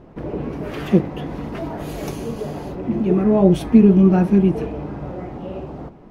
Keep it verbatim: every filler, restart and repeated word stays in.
Perfetto. Chiamerò Auspiro di onda ferita.